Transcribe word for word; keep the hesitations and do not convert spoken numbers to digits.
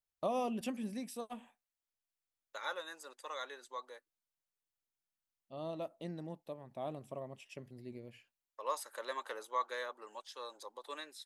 اه الشامبيونز ليج صح. تعالى ننزل نتفرج عليه الاسبوع الجاي. اه لا ان موت طبعا، تعال نتفرج على ماتش الشامبيونز ليج يا باشا. خلاص هكلمك الاسبوع الجاي قبل الماتش نظبطه وننزل.